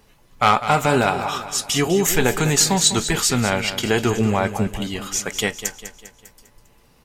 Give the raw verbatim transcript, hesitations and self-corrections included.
À Avalar, Spyro fait la connaissance de personnages qui l'aideront à accomplir sa quête.